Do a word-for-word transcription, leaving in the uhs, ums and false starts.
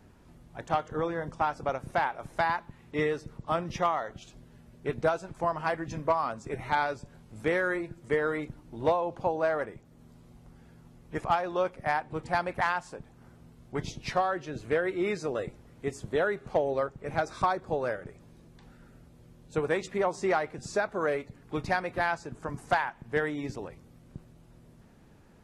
I talked earlier in class about a fat. A fat is uncharged. It doesn't form hydrogen bonds. It has very, very low polarity. If I look at glutamic acid, which charges very easily, it's very polar. It has high polarity. So with H P L C, I could separate glutamic acid from fat very easily.